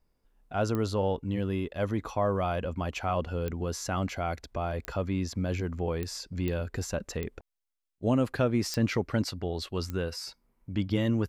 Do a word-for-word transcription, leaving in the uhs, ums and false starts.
As a result, nearly every car ride of my childhood was soundtracked by Covey's measured voice via cassette tape. One of Covey's central principles was this: begin with